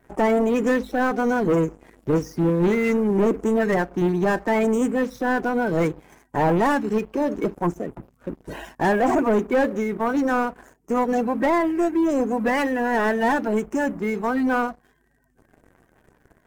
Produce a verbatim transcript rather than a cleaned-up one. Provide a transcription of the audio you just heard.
Deine Chardonnay, je suis une épine verte, il y a deine Chardonnay, à l'abri que des Français, à l'abri que du vent du Nord, tournez-vous belle, oubliez-vous belle, à l'abri que du vent du Nord.